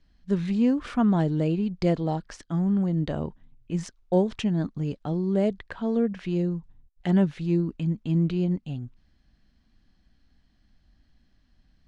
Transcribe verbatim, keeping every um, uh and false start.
The view from my Lady Dedlock's own window is alternately a lead-colored view and a view in Indian ink.